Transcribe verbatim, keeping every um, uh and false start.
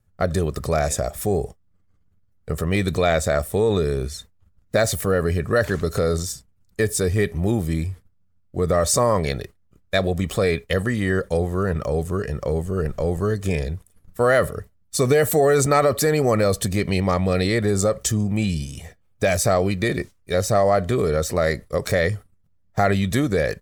I deal with the glass half full. And for me, the glass half full is that's a forever hit record because it's a hit movie with our song in it that will be played every year over and over and over and over again forever. So therefore, it's not up to anyone else to get me my money. It is up to me. That's how we did it. That's how I do it. That's like, okay, how do you do that?